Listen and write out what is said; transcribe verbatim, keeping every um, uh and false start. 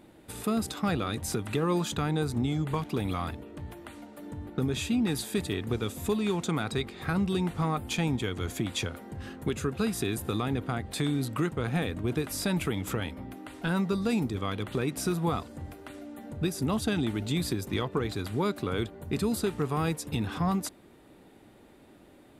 First highlights of Gerolsteiner's new bottling line. The machine is fitted with a fully automatic handling part changeover feature, which replaces the Linepack two's gripper head with its centering frame, and the lane divider plates as well. This not only reduces the operator's workload, it also provides enhanced